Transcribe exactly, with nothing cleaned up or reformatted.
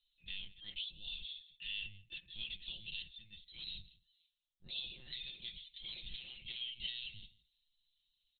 now approach the wash, and that Cody culminates in this kind of rivalry that looks kind of going down